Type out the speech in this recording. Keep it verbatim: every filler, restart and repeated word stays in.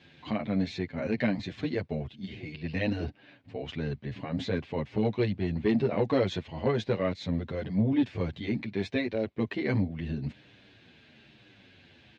Demokraterne sikrer adgang til fri abort i hele landet. Forslaget blev fremsat for at foregribe en ventet afgørelse fra Højesteret, som vil gøre det muligt for de enkelte stater at blokere muligheden